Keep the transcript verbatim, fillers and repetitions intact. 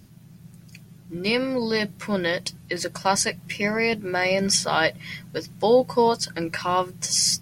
Nimlipunit is a classic period Mayan site with ball courts and carved statues.